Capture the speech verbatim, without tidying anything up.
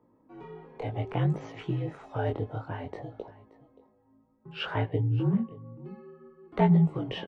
der mir ganz viel Freude bereitet. Schreibe nun deinen Wunsch